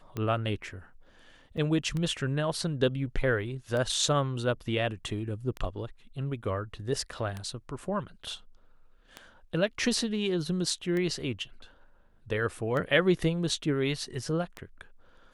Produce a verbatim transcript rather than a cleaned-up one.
La Nature, in which Mister Nelson W. Perry thus sums up the attitude of the public in regard to this class of performance. Electricity is a mysterious agent. Therefore, everything mysterious is electric.